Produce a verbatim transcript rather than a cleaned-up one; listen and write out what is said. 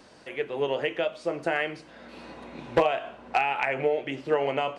I get the little hiccups sometimes, but uh, I won't be throwing up